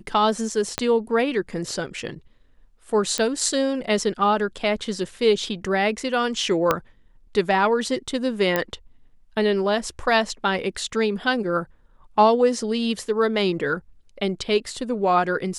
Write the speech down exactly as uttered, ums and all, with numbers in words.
causes a still greater consumption, for so soon as an otter catches a fish, he drags it on shore, devours it to the vent, and unless pressed by extreme hunger, always leaves the remainder and takes to the water in